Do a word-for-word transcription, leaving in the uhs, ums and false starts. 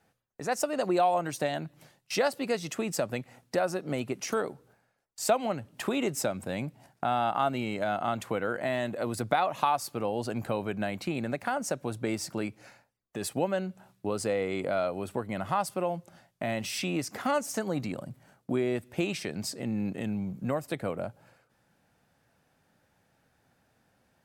Is that something that we all understand? Just because you tweet something doesn't make it true. Someone tweeted something uh, on the uh, on Twitter, and it was about hospitals and COVID nineteen. And the concept was basically this woman was a uh, was working in a hospital, and she is constantly dealing with patients in, in North Dakota